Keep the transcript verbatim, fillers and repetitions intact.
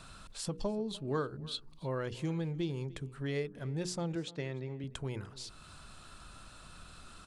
Suppose words, or a human being, to create a misunderstanding between us.